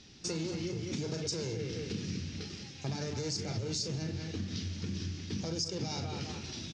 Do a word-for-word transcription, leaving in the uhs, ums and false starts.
ये बच्चे हमारे देश का भविष्य हैं। और इसके बाद